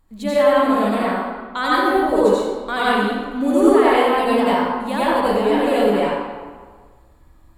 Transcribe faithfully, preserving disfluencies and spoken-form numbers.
जयरामण्या, आंध्रभोज आणि मुरुगायरवाडीला या पदव्या मिळवल्या.